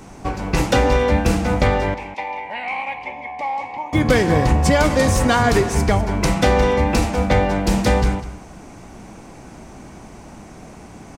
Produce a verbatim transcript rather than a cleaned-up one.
Baby, till this night is gone.